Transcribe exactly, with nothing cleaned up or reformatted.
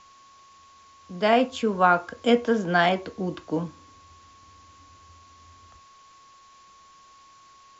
дай чувак это знает утку